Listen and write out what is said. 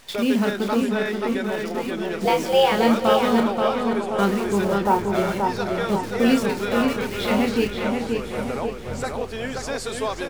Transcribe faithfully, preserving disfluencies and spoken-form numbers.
Leslie Allen Police, police, शहर के शहर के ça continue, c'est ce soir bien